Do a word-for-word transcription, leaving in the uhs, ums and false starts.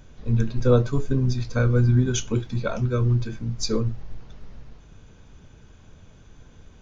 In der Literatur finden sich teilweise widersprüchliche Angaben und Definitionen.